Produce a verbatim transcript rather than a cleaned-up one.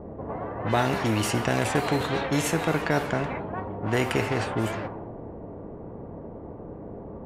van y visitan el sepulcro y se percatan de que Jesús